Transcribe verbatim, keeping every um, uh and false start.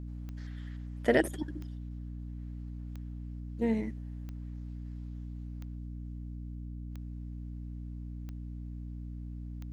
Interessante. É.